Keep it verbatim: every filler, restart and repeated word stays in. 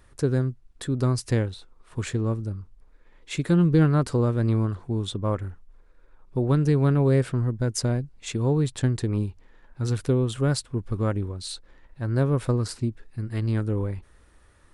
to them two downstairs, for she loved them. She couldn't bear not to love anyone who was about her. But when they went away from her bedside, she always turned to me, as if there was rest where Pagadi was, and never fell asleep in any other way.